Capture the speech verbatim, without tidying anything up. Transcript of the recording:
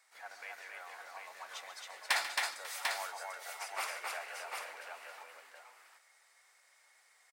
kind of made their own on the one chance on the hard as I see that.